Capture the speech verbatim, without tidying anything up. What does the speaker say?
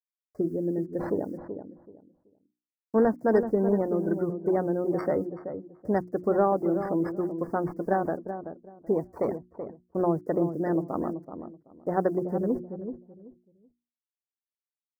tio minuter sen. Hon öppnade tidningen och drog upp benen under sig. Knäppte på radion som stod på fönsterbrädet. P tre. Hon orkade inte med något annat. Det hade blivit rikt.